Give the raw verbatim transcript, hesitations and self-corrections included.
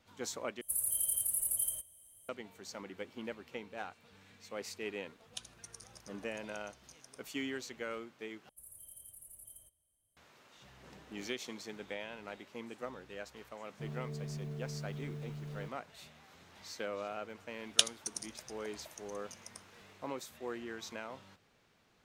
just auditioning for somebody, but he never came back, so I stayed in. And then uh, a few years ago, they musicians in the band, and I became the drummer. They asked me if I want to play drums. I said, yes, I do. Thank you very much. So uh, I've been playing drums with the Beach Boys for almost four years now.